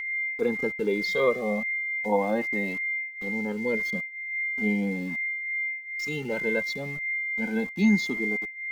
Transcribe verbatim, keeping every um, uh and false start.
frente al televisor o, o a veces en un almuerzo. Eh, sí, la relación, la, pienso que la